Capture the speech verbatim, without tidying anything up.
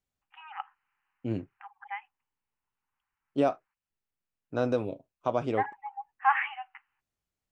うん。どっくらい？いや、なんでも幅広く。幅広く。